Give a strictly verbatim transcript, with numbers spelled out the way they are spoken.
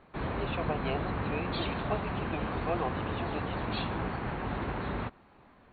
Sur Mayenne, il a évolué trois équipes de football en division de Titouchi.